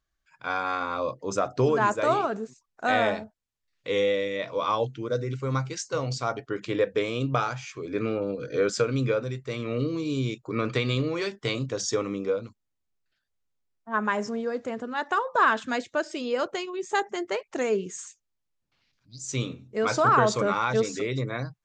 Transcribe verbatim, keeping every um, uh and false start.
a, os Os atores aí, atores? é, Ah, é, a altura dele foi uma questão, sabe? Porque ele é bem baixo. Ele não, eu, se eu não me engano, ele tem um e não tem nem um e oitenta, se eu não me engano. ah, mais um e oitenta não é tão baixo, mas tipo assim, eu tenho um e setenta e três. Sim, Eu mas sou pro alta. Eu personagem sou, dele, né?